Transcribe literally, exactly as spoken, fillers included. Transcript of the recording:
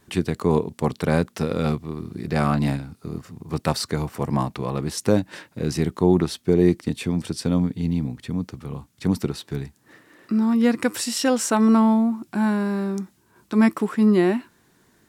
čit jako portrét ideálně vltavského formátu, ale vy jste s Jirkou dospěli k něčemu přece jenom jinému. K čemu to bylo? K čemu jste dospěli? No, Jirka přišel za mnou eh, do mé kuchyně